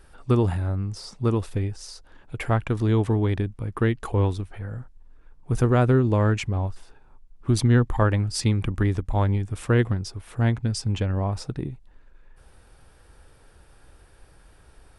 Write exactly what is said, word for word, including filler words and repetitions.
Little hands, little face, attractively overweighted by great coils of hair, with a rather large mouth, whose mere parting seemed to breathe upon you the fragrance of frankness and generosity.